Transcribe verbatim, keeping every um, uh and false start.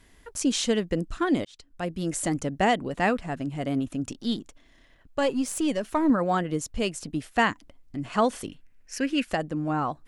Perhaps he should have been punished by being sent to bed without having had anything to eat. But you see, the farmer wanted his pigs to be fat and healthy, so he fed them well.